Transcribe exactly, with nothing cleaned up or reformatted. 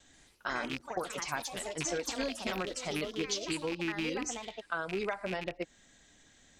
um, port attachment. And so it's really camera dependent which cable you use. Um, we recommend a